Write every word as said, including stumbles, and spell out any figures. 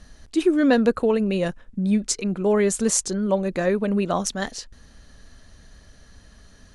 Do you remember calling me a mute, inglorious Liston long ago when we last met?